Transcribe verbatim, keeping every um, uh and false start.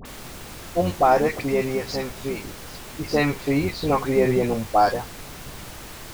Un pare criaria cent fills, i cent fills no criarien un pare.